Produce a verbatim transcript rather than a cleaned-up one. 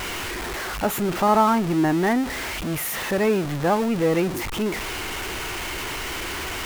asenfar-a agmaman, yessefray-d da wid ara yettekkin.